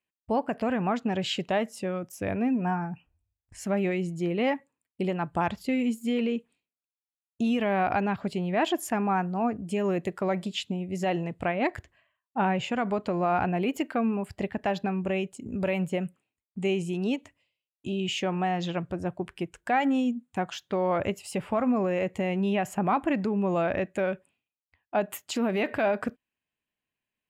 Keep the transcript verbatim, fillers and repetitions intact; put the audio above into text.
по которой можно рассчитать цены на свое изделие или на партию изделий. Ира, она хоть и не вяжет сама, но делает экологичный вязальный проект, а еще работала аналитиком в трикотажном бренде Daisy Knit и еще менеджером по закупке тканей. Так что эти все формулы, это не я сама придумала, это от человека,